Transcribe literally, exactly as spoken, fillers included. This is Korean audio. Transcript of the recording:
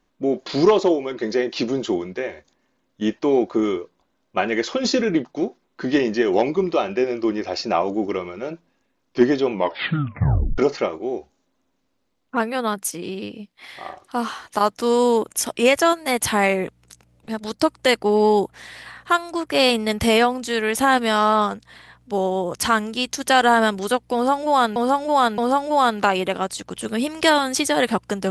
뭐 불어서 오면 굉장히 기분 좋은데 이 또 그 만약에 손실을 입고 그게 이제 원금도 안 되는 돈이 다시 나오고 그러면은 되게 좀 막 그렇더라고. 당연하지. 아, 아, 나도 저- 예전에 잘 그냥 무턱대고 한국에 있는 대형주를 사면 뭐 장기 투자를 하면 무조건 성공한, 성공한, 성공한다 이래가지고 조금 힘겨운 시절을 겪은